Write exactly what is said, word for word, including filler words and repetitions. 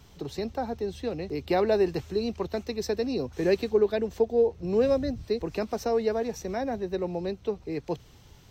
cuatrocientas atenciones, eh, que habla del despliegue importante que se ha tenido, pero hay que colocar un foco nuevamente porque han pasado ya varias semanas desde los momentos eh, post